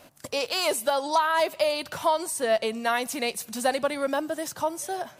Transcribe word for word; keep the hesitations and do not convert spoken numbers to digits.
It is the Live Aid concert in nineteen eighty. Does anybody remember this concert?